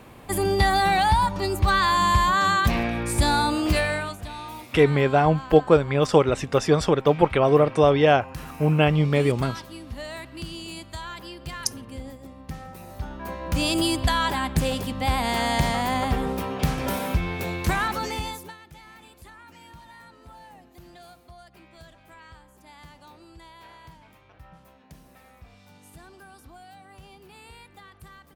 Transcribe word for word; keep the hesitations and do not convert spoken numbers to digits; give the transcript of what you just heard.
que me da un poco de miedo sobre la situación, sobre todo porque va a durar todavía un año y medio más.